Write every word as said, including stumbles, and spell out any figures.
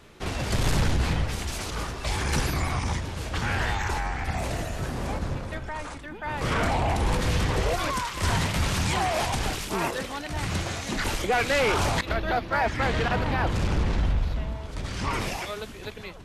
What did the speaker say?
They're frags, they're frags. There's one in there. You got a nade! Frag, frag, frag, get out of the cap! Oh, look, look at me.